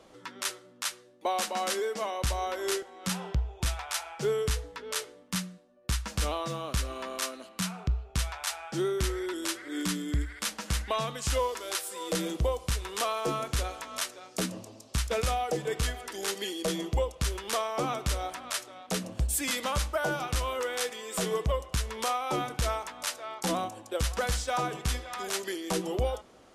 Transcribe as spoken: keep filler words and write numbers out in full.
Baba eh, baba eh. Eh. Na na na na. Eh, eh. Mommy show mercy, they boku maka. The love you they give to me, they boku maka. See my prayer already, so boku maka. Uh, the pressure you give to me, they go walk.